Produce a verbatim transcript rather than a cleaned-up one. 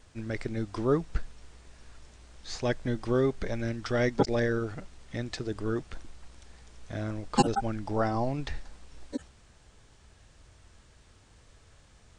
and make a new group. Select new group and then drag the layer into the group, and we'll call this one ground.